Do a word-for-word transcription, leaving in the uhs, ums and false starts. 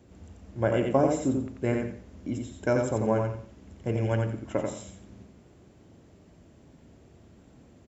My advice to them is to tell someone, anyone you trust.